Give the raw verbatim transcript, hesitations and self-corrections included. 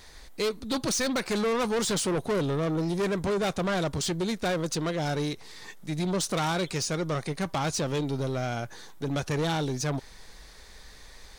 e dopo sembra che il loro lavoro sia solo quello, no? Non gli viene poi data mai la possibilità invece magari di dimostrare che sarebbero anche capaci, avendo della, del materiale, diciamo,